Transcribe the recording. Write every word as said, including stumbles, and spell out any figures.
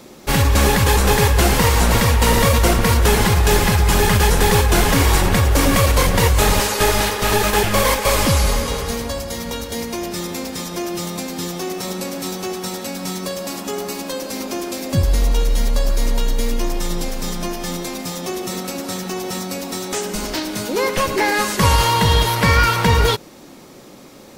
Look at my